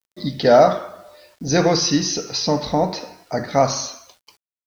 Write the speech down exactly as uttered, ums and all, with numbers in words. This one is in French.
Icare, zéro six, cent trente à Grasse